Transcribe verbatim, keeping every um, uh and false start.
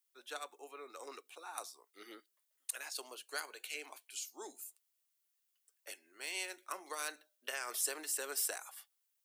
the job over on the, on the plaza. Mm-hmm. And that's so much gravel that came off this roof. And man, I'm riding down seventy-seven South.